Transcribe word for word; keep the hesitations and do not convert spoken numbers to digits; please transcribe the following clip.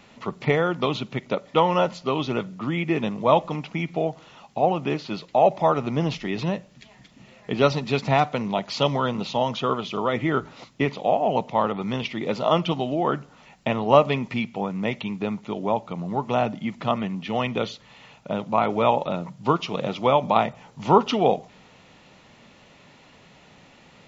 prepared, those that picked up donuts, those that have greeted and welcomed people. All of this is all part of the ministry, isn't it? It doesn't just happen like somewhere in the song service or right here. It's all a part of a ministry as unto the Lord, and loving people and making them feel welcome. And we're glad that you've come and joined us uh, by well, uh, virtually as well by virtual.